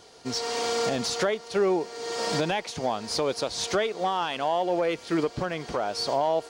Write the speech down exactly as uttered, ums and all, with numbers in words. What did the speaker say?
and straight through the next one. So it's a straight line all the way through the printing press, all